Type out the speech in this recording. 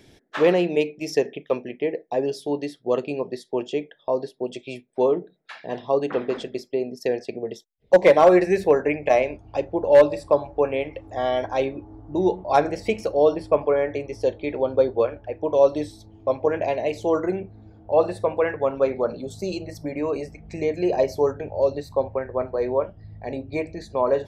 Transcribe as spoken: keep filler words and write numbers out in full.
When I make this circuit completed, I will show this working of this project, how this project is work and how the temperature display in the seven segment display. Okay, now it is this soldering time. I put all this component and I do I mean fix all this component in the circuit one by one. I put all this component and I soldering all this component one by one. You see in this video is the clearly I soldering all this component one by one, and you get this knowledge